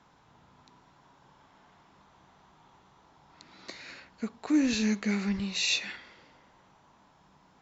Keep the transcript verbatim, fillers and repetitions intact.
какое же говнище